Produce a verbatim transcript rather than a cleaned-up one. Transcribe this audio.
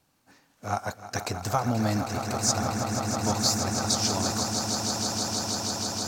A, a také dva momenty, keď sa Boh stretá s človekom.